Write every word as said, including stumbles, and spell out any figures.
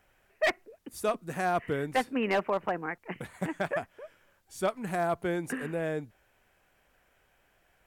something happens. That's me, no foreplay, Mark. Something happens, and then